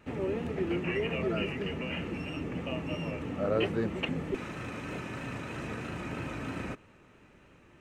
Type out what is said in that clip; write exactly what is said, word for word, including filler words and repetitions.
Arazideyim.